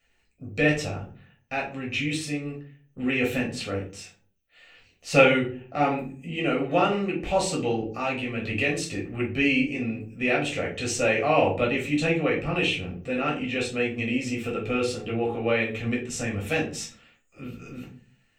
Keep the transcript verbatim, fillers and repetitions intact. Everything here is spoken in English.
better at reducing reoffence rates. So, um, you know, one possible argument against it would be in the abstract to say, oh, but if you take away punishment, then aren't you just making it easy for the person to walk away and commit the same offence?